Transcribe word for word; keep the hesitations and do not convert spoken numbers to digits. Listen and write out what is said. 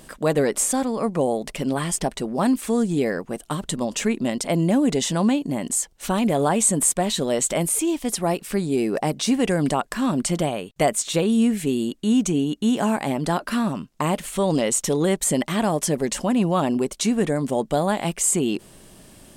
whether it's subtle or bold, can last up to one full year with optimal treatment and no additional maintenance. Find a licensed specialist and see if it's right for you at Juvederm dot com today. That's J U V E D E R M dot com. Add fullness to lips in adults over twenty-one with Juvederm Volbella X C.